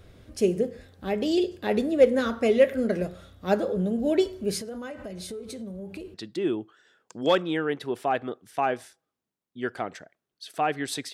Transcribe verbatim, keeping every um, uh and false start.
ചെയ്ത് അടിയിൽ അടിഞ്ഞു വരുന്ന ആ പെല്ലറ്റ് ഉണ്ടല്ലോ അത് ഒന്നും കൂടി വിശദമായി പരിശോധിച്ച് നോക്കി to do one year into a five five year contract. So five years, six